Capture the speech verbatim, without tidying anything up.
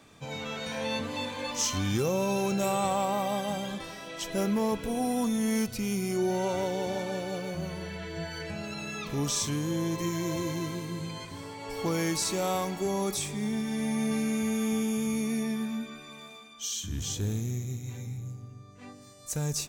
只有那沉默不语的我，不时地回想过去，是谁在